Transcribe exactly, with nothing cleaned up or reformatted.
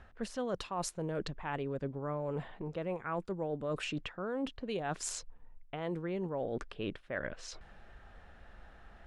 Priscilla tossed the note to Patty with a groan, and getting out the roll book, she turned to the F's and re-enrolled Kate Ferris.